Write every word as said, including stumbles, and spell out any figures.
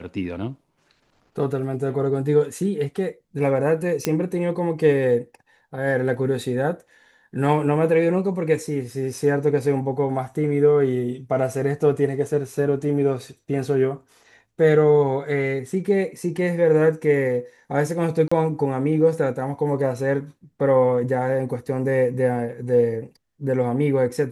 divertido, ¿no? Totalmente de acuerdo contigo. Sí, es que la verdad te- siempre he tenido como que, a ver, la curiosidad. No, no me he atrevido nunca porque sí, sí, es cierto que soy un poco más tímido y para hacer esto tiene que ser cero tímido, s- pienso yo. Pero eh, sí que, sí que es verdad que a veces cuando estoy con, con amigos tratamos como que hacer, pero ya en cuestión de, de, de, de los amigos,